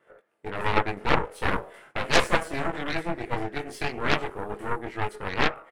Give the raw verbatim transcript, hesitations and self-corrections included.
you know, that have been built. So I guess that's the only reason, because it didn't seem logical with mortgage rates going up